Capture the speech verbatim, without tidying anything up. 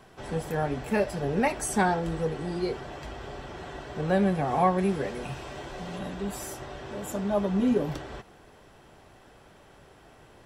Since they're already cut, to the next time you're gonna eat it, the lemons are already ready. Yeah, this, that's another meal.